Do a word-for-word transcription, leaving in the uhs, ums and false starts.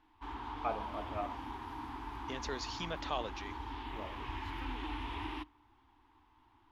I don't like that. The answer is hematology. Right.